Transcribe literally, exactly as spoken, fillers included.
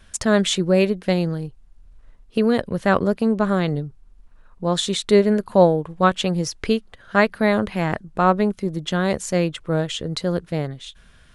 This time she waited vainly. He went without looking behind him, while she stood in the cold, watching his peaked, high-crowned hat bobbing through the giant sagebrush until it vanished.